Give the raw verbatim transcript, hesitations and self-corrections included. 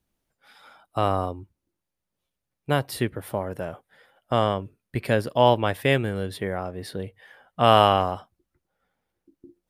Um, not super far though, um, because all of my family lives here, obviously. Uh